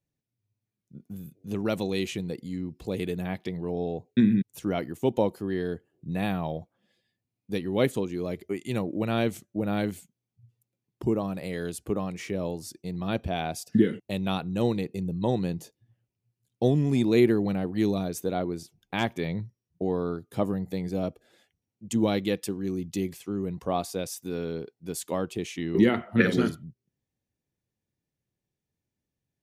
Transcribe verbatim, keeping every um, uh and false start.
the revelation that you played an acting role mm-hmm. throughout your football career now that your wife told you, like, you know, when I've, when I've put on airs, put on shells in my past yeah. and not known it in the moment, only later when I realized that I was acting or covering things up, do I get to really dig through and process the, the scar tissue. Yeah. one hundred percent.